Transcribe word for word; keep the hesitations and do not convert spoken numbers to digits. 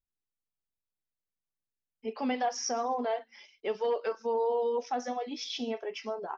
recomendação, né? Eu vou, eu vou fazer uma listinha para te mandar.